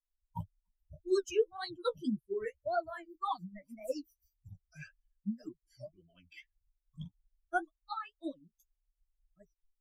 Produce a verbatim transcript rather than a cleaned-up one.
Would you mind looking for it while I'm gone, Nate? Uh, no problem, Oink. Um, I, Oink, I